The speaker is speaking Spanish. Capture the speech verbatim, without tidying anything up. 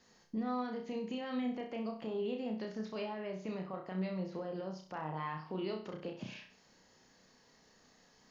No, definitivamente tengo que ir y entonces voy a ver si mejor cambio mis vuelos para julio porque